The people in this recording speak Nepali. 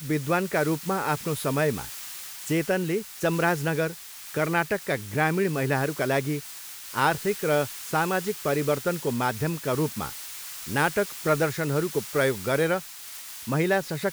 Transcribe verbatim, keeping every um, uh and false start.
विद्वानका रूपमा आफ्नो समयमा चेतनले चमराजनगर, कर्नाटकका ग्रामीण महिलाहरूका लागि आर्थिक र सामाजिक परिवर्तनको माध्यमका रूपमा नाटक प्रदर्शनहरूको प्रयोग गरेर महिला सशक्तिकरणका